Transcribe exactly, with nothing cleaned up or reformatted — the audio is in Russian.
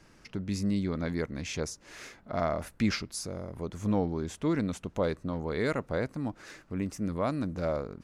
что без нее, наверное, сейчас а, впишутся вот в новую историю, наступает новая эра, поэтому Валентина Ивановна, да,